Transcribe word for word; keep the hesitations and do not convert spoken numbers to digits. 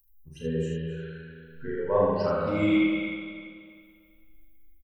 Entonces, que vamos aquí.